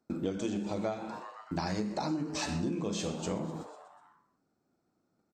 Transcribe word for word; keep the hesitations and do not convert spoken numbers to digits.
열두 지파가 나의 땅을 받는 것이었죠.